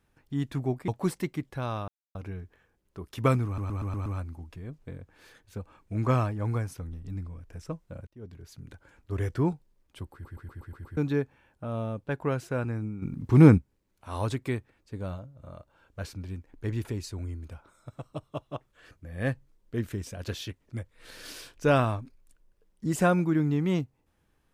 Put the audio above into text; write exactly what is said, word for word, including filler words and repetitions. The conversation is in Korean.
이 두 곡이 어쿠스틱 기타를 또 기반으로 한 곡이에요. 예. 그래서 뭔가 연관성이 있는 것 같아서 띄워드렸습니다. 노래도 좋고요. 현재 어, 백코러스 하는 분은 아, 어저께 제가 어, 말씀드린 베이비페이스 옹입니다. 네, 베이비페이스 아저씨. 네. 자, 이삼구육 님이